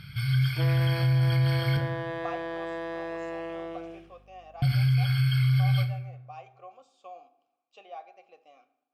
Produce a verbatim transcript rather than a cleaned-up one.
By chromosome. चलिए आगे देख लेते हैं।